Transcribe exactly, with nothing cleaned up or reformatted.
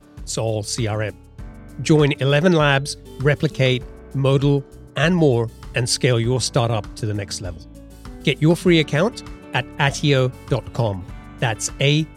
Sol C R M. Join eleven Labs, Replicate, Modal, and more, and scale your startup to the next level. Get your free account at attio dot com. That's A